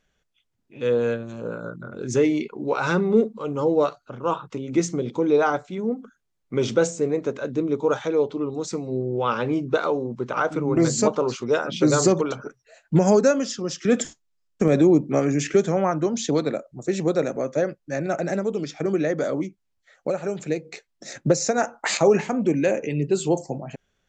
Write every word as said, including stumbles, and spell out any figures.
آه، زي واهمه ان هو راحه الجسم لكل لاعب فيهم، مش بس ان انت تقدم لي كرة حلوه طول الموسم وعنيد بقى وبتعافر وانك بطل بالظبط وشجاع، الشجاعه مش كل بالظبط. حاجه. ما هو ده مش مشكلتهم يا دود، ما مش مشكلتهم، هم ما عندهمش بدلاء، ما فيش بدلاء بقى، فاهم يعني؟ انا انا أنا برضه مش هلوم اللعيبه قوي ولا هلوم فليك، بس انا هقول الحمد لله ان ده ظروفهم،